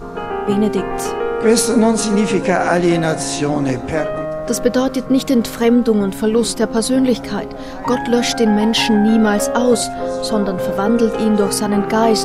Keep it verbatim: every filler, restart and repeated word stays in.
Benedikt. Questo non significa alienazione, perdita. Das bedeutet nicht Entfremdung und Verlust der Persönlichkeit. Gott löscht den Menschen niemals aus, sondern verwandelt ihn durch seinen Geist